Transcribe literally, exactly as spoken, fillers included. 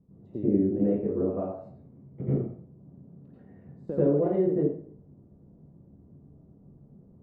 to make it robust. So what is it